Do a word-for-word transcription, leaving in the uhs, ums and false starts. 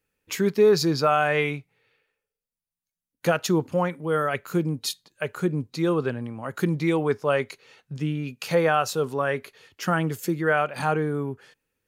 Truth is, is I got to a point where I couldn't, I couldn't deal with it anymore. I couldn't deal with like the chaos of like trying to figure out how to